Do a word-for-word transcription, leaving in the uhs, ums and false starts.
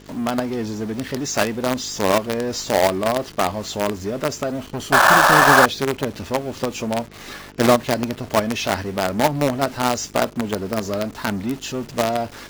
من اگه اجازه بدین خیلی سریع برم سراغ سوالات. به هر حال سوال زیاد است در این خصوص. روز گذشته رو تو اتفاق افتاد، شما اعلام کردین که تا پایان شهریور ماه مهلت هست، بعد مجددا ظاهرا تمدید شد و